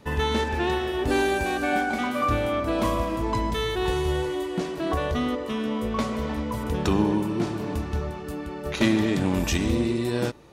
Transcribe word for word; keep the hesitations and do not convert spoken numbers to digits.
Tu que um dia